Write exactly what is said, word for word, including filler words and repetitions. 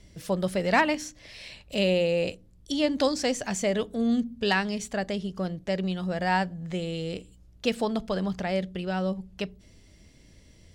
fondos federales, eh, y entonces hacer un plan estratégico en términos, ¿verdad?, de qué fondos podemos traer privados, qué